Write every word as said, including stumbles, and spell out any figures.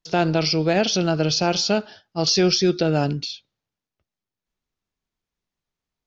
estàndards oberts en adreçar-se als seus ciutadans.